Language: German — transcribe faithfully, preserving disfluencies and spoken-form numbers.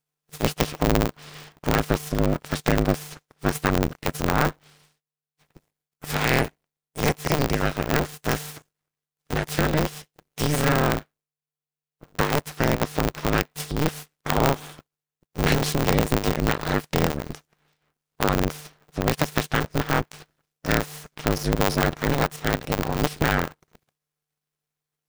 wichtig, um, um einfach zu verstehen, was, was dann jetzt war. Weil jetzt eben die Sache ist, dass natürlich diese Beiträge von Korrektiv auch Menschen lesen, die in der AfD sind. Und so wie ich das verstanden habe, ist Klaus Sydow seit einiger Zeit eben auch nicht mehr